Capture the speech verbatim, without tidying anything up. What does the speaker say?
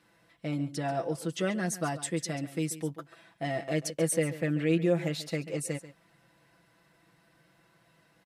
And uh, also join us via Twitter and Facebook uh, at S A F M Radio, hashtag S A F M.